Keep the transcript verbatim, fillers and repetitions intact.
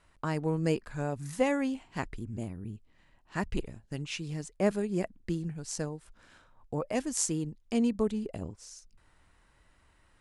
I will make her very happy, Mary, happier than she has ever yet been herself, or ever seen anybody else."